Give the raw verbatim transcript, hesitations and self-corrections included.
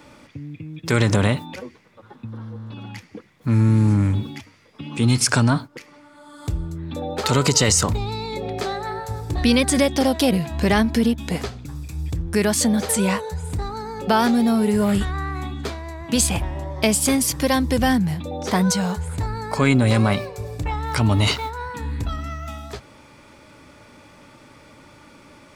どれどれ？うーん、微熱かな？とろけちゃいそう。微熱でとろけるプランプリップ。グロスのツヤ、バームの潤い。ビセエッセンスプランプバーム誕生。恋の病かもね。